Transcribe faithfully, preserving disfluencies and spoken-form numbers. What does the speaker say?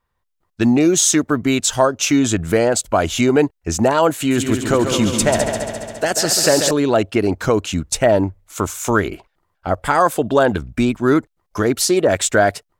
The new SuperBeets Heart Chews Advanced by Human is now infused with Co Q ten. That's essentially like getting Co Q ten for free. Our powerful blend of beetroot, grapeseed extract,